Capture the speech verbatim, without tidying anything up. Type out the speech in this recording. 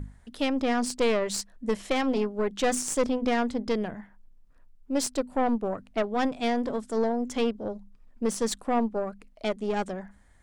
I came downstairs. The family were just sitting down to dinner. Mister Kronborg at one end of the long table, Missus Kronborg at the other.